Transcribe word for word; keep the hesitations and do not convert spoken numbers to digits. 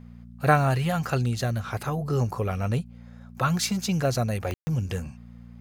राङारि आंखालनि जानो हाथाव गोहोमखौ लानानै बांसिन जिंगा जानाय बायदि मोनदों।